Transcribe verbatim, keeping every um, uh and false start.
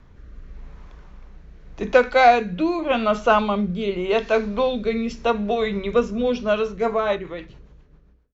Ты такая дура на самом деле. Я так долго не с тобой. Невозможно разговаривать.